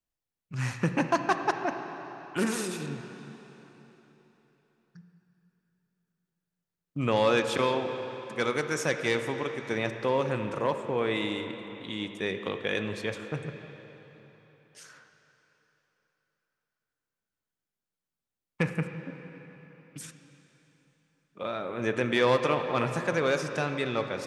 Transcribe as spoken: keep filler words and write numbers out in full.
No, de hecho, creo que te saqué fue porque tenías todos en rojo y, y te coloqué a denunciar. Ah, ya te envío otro. Bueno, estas categorías sí están bien locas.